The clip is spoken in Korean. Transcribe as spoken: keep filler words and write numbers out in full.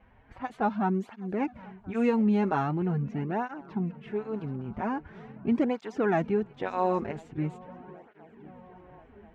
사서함 삼백 유영미의 마음은 언제나 청춘입니다. 인터넷 주소 라디오 점 에스비에스